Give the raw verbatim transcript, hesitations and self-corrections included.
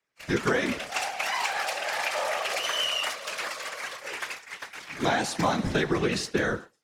You're great. Last month, they released their